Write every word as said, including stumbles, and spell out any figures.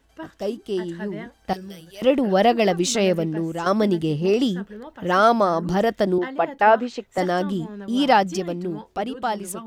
ಕೈಕೇಯಿಯು ತನ್ನ ಎರಡು ವರಗಳ ವಿಷಯವನ್ನು ರಾಮನಿಗೆ ಹೇಳಿ, ರಾಮ ಭರತನು ಪಟ್ಟಾಭಿಷಿಕ್ತನಾಗಿ ಈ ರಾಜ್ಯವನ್ನು ಪರಿಪಾಲಿಸುತ್ತಾನೆ